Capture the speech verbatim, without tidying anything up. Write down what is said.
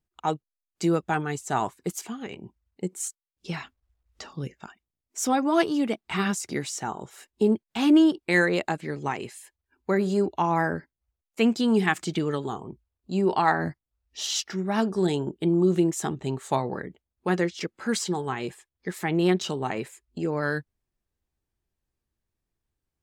I'll do it by myself. It's fine. It's, yeah, totally fine. So I want you to ask yourself, in any area of your life where you are thinking you have to do it alone, you are struggling in moving something forward, whether it's your personal life, your financial life, your